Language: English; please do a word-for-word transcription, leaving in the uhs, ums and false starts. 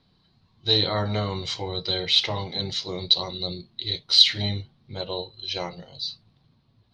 They are known for their strong influence on the extreme metal genres.